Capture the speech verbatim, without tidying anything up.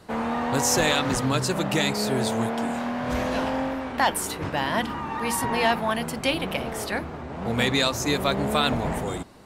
Let's say I'm as much of a gangster as Ricky. That's too bad. Recently I've wanted to date a gangster. Well, maybe I'll see if I can find one for you.